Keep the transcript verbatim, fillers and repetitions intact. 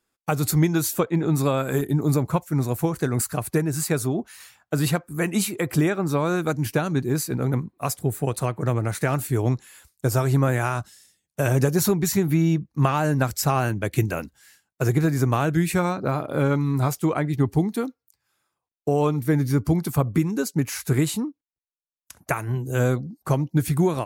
Also zumindest in unserer, in unserem Kopf, in unserer Vorstellungskraft. Denn es ist ja so, also ich habe, wenn ich erklären soll, was ein Sternbild ist, in irgendeinem Astro-Vortrag oder bei einer Sternführung, da sage ich immer, ja, äh, das ist so ein bisschen wie Malen nach Zahlen bei Kindern. Also gibt es ja diese Malbücher, da ähm, hast du eigentlich nur Punkte. Und wenn du diese Punkte verbindest mit Strichen, dann äh, kommt eine Figur